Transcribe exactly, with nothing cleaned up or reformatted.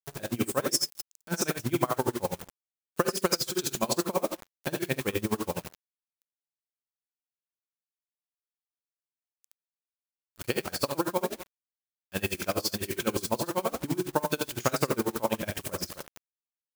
add new phrase, and select new macro recorder. Press press switches to mouse recorder, and you can create a new recording. Okay, I stop the recording, and if you close, and if you close the mouse recorder, you will be prompted to transfer the recording back to Phrase Express.